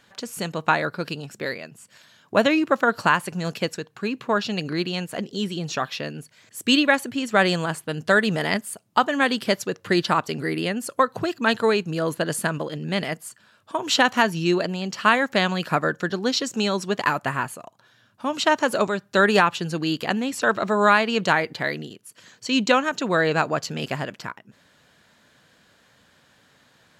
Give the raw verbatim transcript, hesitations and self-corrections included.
to simplify your cooking experience. Whether you prefer classic meal kits with pre-portioned ingredients and easy instructions, speedy recipes ready in less than thirty minutes, oven-ready kits with pre-chopped ingredients, or quick microwave meals that assemble in minutes, Home Chef has you and the entire family covered for delicious meals without the hassle. Home Chef has over thirty options a week, and they serve a variety of dietary needs, so you don't have to worry about what to make ahead of time.